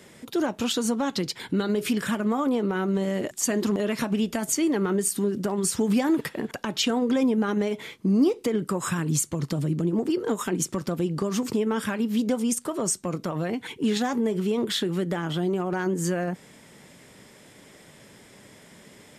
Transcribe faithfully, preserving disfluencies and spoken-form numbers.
Która, proszę zobaczyć, mamy filharmonię, mamy centrum rehabilitacyjne, mamy dom Słowiankę, a ciągle nie mamy nie tylko hali sportowej, bo nie mówimy o hali sportowej. Gorzów nie ma hali widowiskowo-sportowej i żadnych większych wydarzeń o randze